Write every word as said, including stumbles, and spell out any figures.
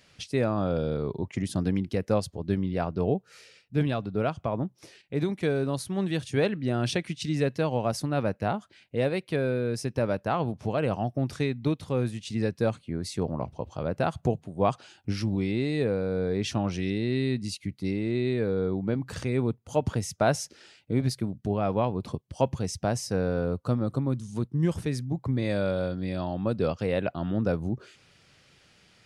acheté hein, euh, Oculus en deux mille quatorze pour deux milliards d'euros. deux milliards de dollars, pardon. Et donc, euh, dans ce monde virtuel, bien, chaque utilisateur aura son avatar. Et avec euh, cet avatar, vous pourrez aller rencontrer d'autres utilisateurs qui aussi auront leur propre avatar pour pouvoir jouer, euh, échanger, discuter euh, ou même créer votre propre espace. Et oui, parce que vous pourrez avoir votre propre espace euh, comme, comme votre mur Facebook, mais, euh, mais en mode réel, un monde à vous.